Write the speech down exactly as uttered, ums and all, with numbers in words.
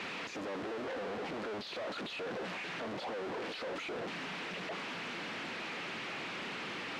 Level one, England, Staffordshire, and Hull, Shropshire.